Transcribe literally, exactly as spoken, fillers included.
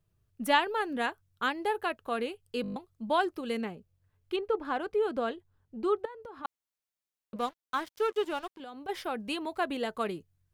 জার্মানরা undercut করে এবং বল তুলে নেয়, কিন্তু ভারতীয় দল দুর্দান্ত হাওয়ায় এবং আশ্চর্যজনক লম্বা শট দিয়ে মোকাবিলা করে।